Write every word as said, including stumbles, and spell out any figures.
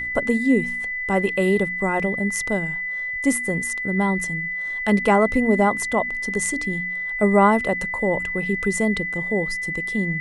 But the youth, by the aid of bridle and spur, distanced the mountain, and galloping without stop to the city, arrived at the court where he presented the horse to the king.